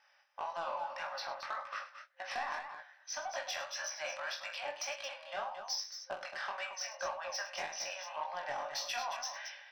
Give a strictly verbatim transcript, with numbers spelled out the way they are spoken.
although there was no proof. In fact, some of the Joneses' neighbors began taking notes of the comings and goings of Cassie and Lola and Elvis Jones,